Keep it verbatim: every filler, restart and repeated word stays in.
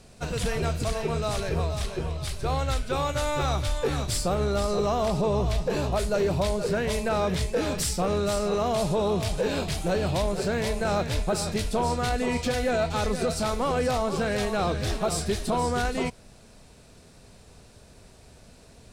Zainab sallallahu alaihi Janam Jana sallallahu alaihi Zainab sallallahu alaihi Zainab هستی تو ملیکه ارض و سما یا زینب هستی تو ملیکه